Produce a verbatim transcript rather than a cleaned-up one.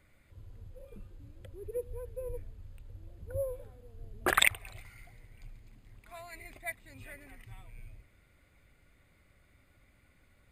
Calling his section.